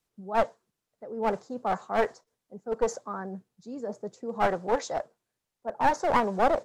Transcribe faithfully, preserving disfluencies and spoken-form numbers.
what, that we want to keep our heart and focus on Jesus, the true heart of worship, but also on what it